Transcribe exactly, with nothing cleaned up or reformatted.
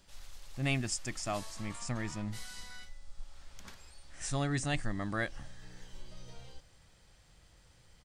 The name just sticks out to me for some reason. It's the only reason I can remember it.